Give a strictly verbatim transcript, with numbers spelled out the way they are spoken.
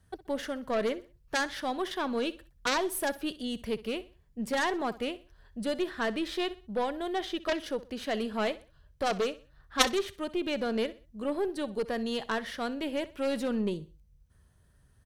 পোষণ করেন তাঁর সমসাময়িক আল শাফিঈ থেকে, যার মতে যদি হাদিসের বর্ণনা শিকল শক্তিশালী হয় তবে হাদিস প্রতিবেদনের গ্রহণযোগ্যতা নিয়ে আর সন্দেহের প্রয়োজন নেই।